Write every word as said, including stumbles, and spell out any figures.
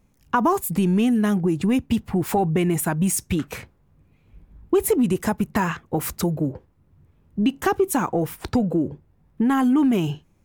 About the main language wey people for Benin sabi speak. Wetin be the capital of Togo? The capital of Togo na Lomé.